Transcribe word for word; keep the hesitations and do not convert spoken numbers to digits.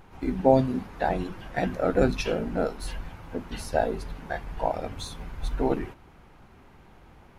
Born in "Time" and other journals, criticized McCallum's story.